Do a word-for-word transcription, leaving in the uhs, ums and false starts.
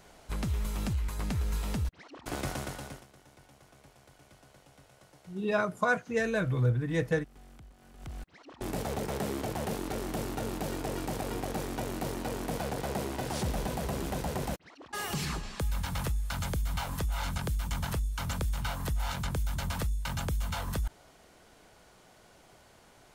Ya farklı yerler de olabilir. Yeter.